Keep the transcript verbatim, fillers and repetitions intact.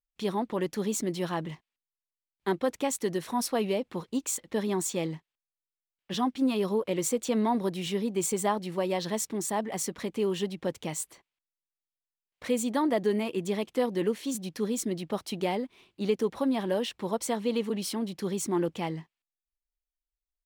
Piran pour le tourisme durable. Un podcast de François Huet pour Expérientiel. Jean Pinheiro est le septième membre du jury des Césars du voyage responsable à se prêter au jeu du podcast. Président d'Adonai et directeur de l'Office du tourisme du Portugal, il est aux premières loges pour observer l'évolution du tourisme en local.